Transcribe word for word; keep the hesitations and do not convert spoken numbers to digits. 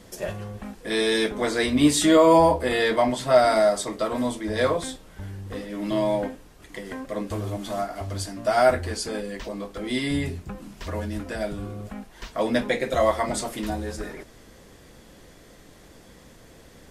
este año? Eh, pues de inicio eh, vamos a soltar unos videos, eh, uno que pronto les vamos a, a presentar, que es eh, Cuando te vi, proveniente al, a un E P que trabajamos a finales de